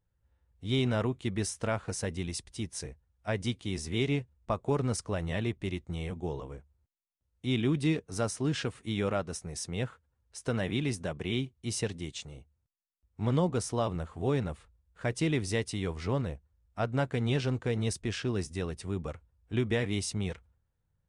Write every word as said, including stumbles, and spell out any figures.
Ей на руки без страха садились птицы, а дикие звери покорно склоняли перед нею головы. И люди, заслышав ее радостный смех, становились добрей и сердечней. Много славных воинов хотели взять ее в жены, однако неженка не спешила сделать выбор, любя весь мир.